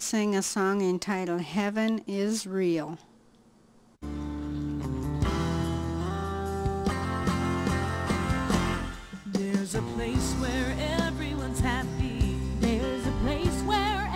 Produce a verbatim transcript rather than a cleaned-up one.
sing a song entitled Heaven is Real. There's a place where everyone's happy. There's a place where